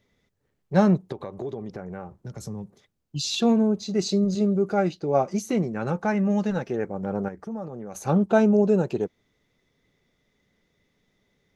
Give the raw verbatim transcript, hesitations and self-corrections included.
なんとかごどみたいな、なんかその、一生のうちで信心深い人は、伊勢にななかい詣でなければならない、熊野にはさんかい詣でなければ